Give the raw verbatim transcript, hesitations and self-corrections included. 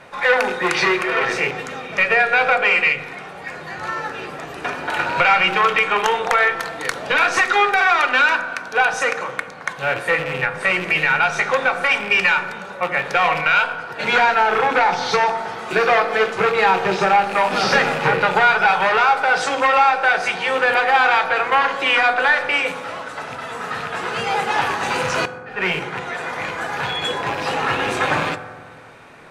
undici. Sì, ed è andata bene. Bravi tutti comunque. La seconda donna? La seconda. No, femmina, femmina, la seconda femmina. Ok, donna. Diana Rudasso. Le donne premiate saranno sette. Guarda, volata su volata si chiude la gara per molti atleti.